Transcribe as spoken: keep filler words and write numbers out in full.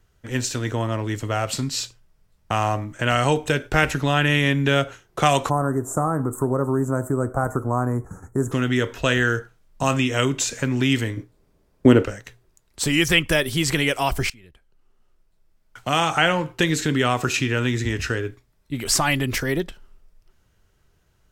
instantly going on a leave of absence. Um, and I hope that Patrik Laine and uh, Kyle Connor get signed, but for whatever reason, I feel like Patrik Laine is going to be a player on the outs and leaving Winnipeg. So you think that he's going to get offer sheeted? Uh, I don't think it's going to be offer sheeted. I think he's going to get traded. You get signed and traded?